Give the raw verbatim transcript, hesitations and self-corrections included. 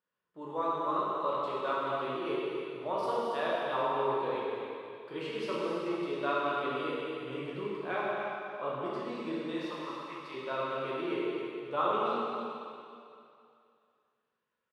पूर्वानुमान और चेतावनी के लिए मौसम ऐप डाउनलोड करें। कृषि संबंधी चेतावनी के लिए मेघदूत ऐप और बिजली गिरने संबंधी चेतावनी के लिए दामिनी